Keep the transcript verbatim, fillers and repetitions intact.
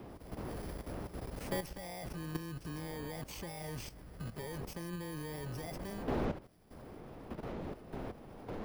First off, you need to know what size bed chamber you're adjusting.